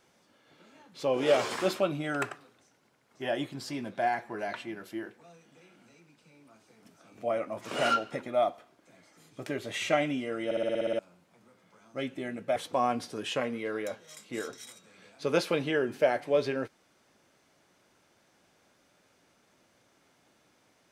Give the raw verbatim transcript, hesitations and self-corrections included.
So yeah, this one here, yeah, you can see in the back where it actually interfered. Boy, I don't know if the camera will pick it up, but there's a shiny area right there in the back, responds to the shiny area here. So this one here, in fact, was interfered.